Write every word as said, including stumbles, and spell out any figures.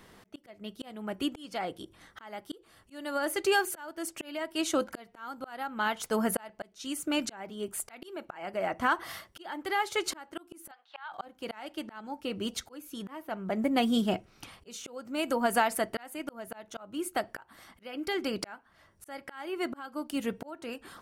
करने की अनुमति दी जाएगी। हालांकि यूनिवर्सिटी ऑफ साउथ ऑस्ट्रेलिया के शोधकर्ताओं द्वारा मार्च दो हज़ार पच्चीस में जारी एक स्टडी में पाया गया था कि अंतर्राष्ट्रीय छात्रों की संख्या और किराए के दामों के बीच कोई सीधा संबंध नहीं है। इस शोध में दो हज़ार सत्रह से दो हज़ार चौबीस तक का रेंटल डेटा, सरकारी विभागों की रिपोर्टें